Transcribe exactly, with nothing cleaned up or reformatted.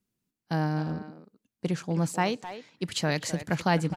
э, перешел на сайт, и человек, кстати, прошла один